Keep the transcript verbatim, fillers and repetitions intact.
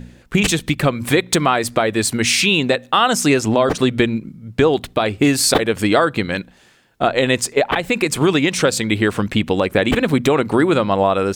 He's just become victimized by this machine that honestly has largely been built by his side of the argument. Uh, and it's I think it's really interesting to hear from people like that, even if we don't agree with them on a lot of this.